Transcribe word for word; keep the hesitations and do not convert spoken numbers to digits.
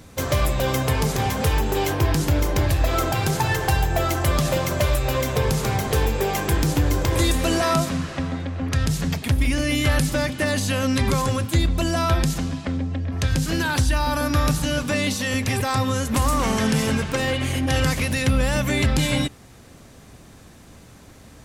Cause I was born in the Bay and I could do everything